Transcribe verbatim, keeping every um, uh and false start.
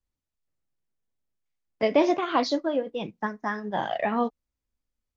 对，但是它还是会有点脏脏的，然后